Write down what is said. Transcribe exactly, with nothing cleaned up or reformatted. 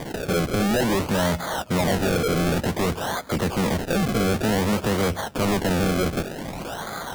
Zległość na, na razie takie, takie, to takie, to można to, że prawie ten